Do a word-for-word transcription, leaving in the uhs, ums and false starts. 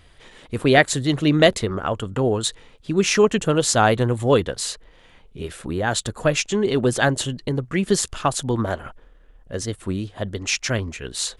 If we accidentally met him out of doors, he was sure to turn aside and avoid us. If we asked a question, it was answered in the briefest possible manner, as if we had been strangers.